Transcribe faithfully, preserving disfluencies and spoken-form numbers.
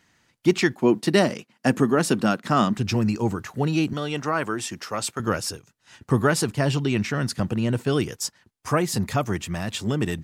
Get your quote today at Progressive dot com to join the over twenty-eight million drivers who trust Progressive. Progressive Casualty Insurance Company and Affiliates. Price and coverage match limited